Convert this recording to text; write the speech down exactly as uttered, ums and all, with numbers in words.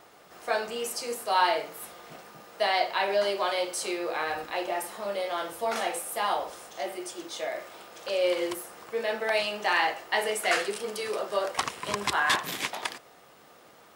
from these two slides that I really wanted to, um, I guess, hone in on for myself as a teacher is remembering that, as I said, you can do a book in class,